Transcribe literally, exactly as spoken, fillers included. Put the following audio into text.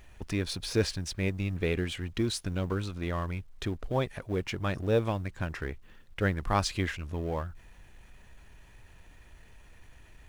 difficulty of subsistence made the invaders reduce the numbers of the army to a point at which it might live on the country during the prosecution of the war.